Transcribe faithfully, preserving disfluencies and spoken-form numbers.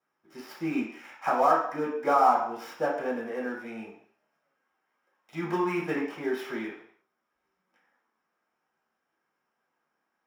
to see how our good God will step in and intervene? Do you believe that he cares for you?